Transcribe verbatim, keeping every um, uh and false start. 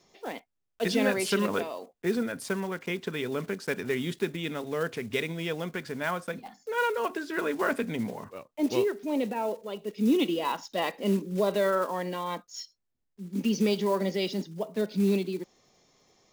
Right. A isn't generation that similar, ago. Isn't that similar, Kate, to the Olympics? That there used to be an allure to getting the Olympics, and now it's like, yes. I don't know if this is really worth it anymore. Well, and to well, your point about like the community aspect and whether or not these major organizations, what their community